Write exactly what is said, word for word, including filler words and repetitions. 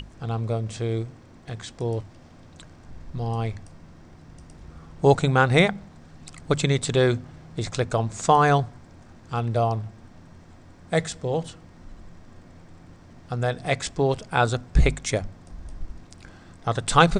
and I'm going to export my walking man here. What you need to do is click on File and on Export, and then export as a picture. Now the type of